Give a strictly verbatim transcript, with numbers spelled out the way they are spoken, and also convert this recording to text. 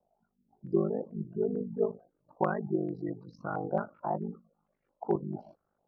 Dore ibyo ni byo twagenje dusanga ari ko biri.